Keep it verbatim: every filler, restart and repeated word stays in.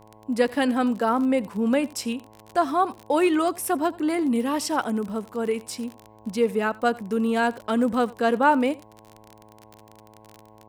जखन हम गाममे घुमैत छी तऽ हम ओहि लोकसभक लेल निराशा अनुभव करैत छी जे व्यापक दुनियाक अनुभव करबामे